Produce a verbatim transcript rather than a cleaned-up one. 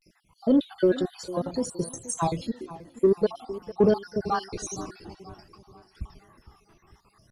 Eine Bedeutung des Wortes ist Zeichen, Bilder oder Beweis.